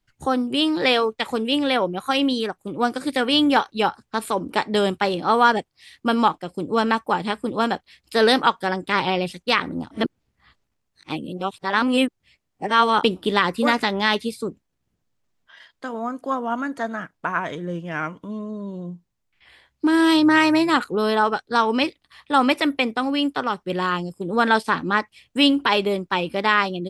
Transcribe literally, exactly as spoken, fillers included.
คนวิ่งเร็วแต่คนวิ่งเร็วไม่ค่อยมีหรอกคุณอ้วนก็คือจะวิ่งเหยาะเหาะผสมกับเดินไปอย่างอ้อว่าแบบมันเหมาะกับคุณอ้วนมากกว่าถ้าคุณอ้วนแบบจะเริ่มออกกำลังกายอะไรสักอย่างหนึ่งอะแบบไอ้เงี้ยยกแต่ละนี้เราอะเป็นกีฬาที่อ้วนน่าจะง่ายที่สุดแต่ว่ามันกลัวว่ามันจะหนักไปอะไรเงี้ยอืมไม่ไม่ไม่หนักเลยเราแบบเราไม่เราไม่จำเป็นต้องวิ่งตลอดเวลาไงคุณอ้วนเราสามารถวิ่งไปเดินไปก็ได้ไงนึก